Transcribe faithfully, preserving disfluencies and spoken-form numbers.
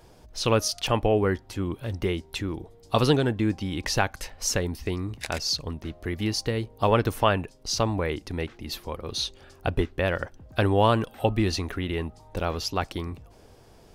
So let's jump over to day two. I wasn't gonna do the exact same thing as on the previous day. I wanted to find some way to make these photos a bit better. And one obvious ingredient that I was lacking